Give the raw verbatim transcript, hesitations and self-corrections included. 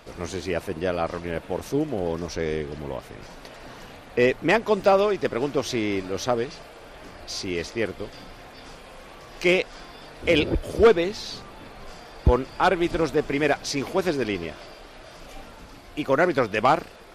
Pues no sé si hacen ya las reuniones por Zoom o no sé cómo lo hacen. Eh, me han contado, y te pregunto si lo sabes, si es cierto, que el jueves, con árbitros de primera, sin jueces de línea, y con árbitros de V A R,